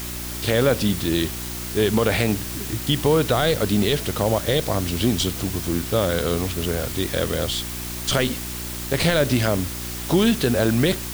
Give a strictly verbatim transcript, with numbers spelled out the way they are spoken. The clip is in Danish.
kalder dit, øh, må der han give både dig og dine efterkommere Abraham som sin, så du kan følge. Der er, nu skal jeg se her, det er vers tre. Der kalder de ham Gud, den almægtige,